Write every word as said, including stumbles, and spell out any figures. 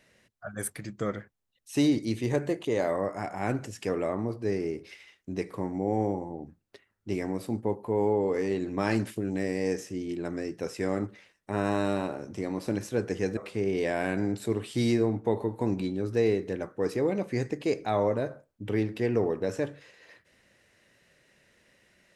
al escritor. Sí, y fíjate que a- a- antes que hablábamos de, de cómo, digamos, un poco el mindfulness y la meditación, ah, digamos, son estrategias de que han surgido un poco con guiños de, de la poesía. Bueno, fíjate que ahora Rilke lo vuelve a hacer.